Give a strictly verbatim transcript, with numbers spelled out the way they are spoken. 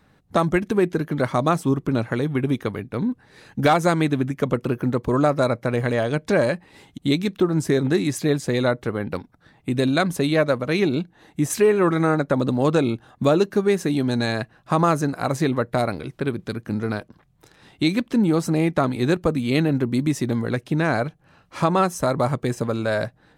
தாம் பிடித்து வைத்திருக்கின்ற ஹமாஸ் உறுப்பினர்களை விடுவிக்க வேண்டும், காசா மீது விதிக்கப்பட்டிருக்கின்ற பொருளாதார தடைகளை அகற்ற எகிப்துடன் சேர்ந்து இஸ்ரேல் செயலாற்ற வேண்டும். இதெல்லாம் செய்யாத வரையில் இஸ்ரேலுடனான தமது மோதல் வலுக்கவே செய்யும் என ஹமாஸின் அரசியல் வட்டாரங்கள் தெரிவித்திருக்கின்றன. எகிப்தின் யோசனையை தாம் எதிர்ப்பது ஏன் என்று பிபிசியிடம் விளக்கினார் ஹமாஸ் சார்பாக பேசவல்ல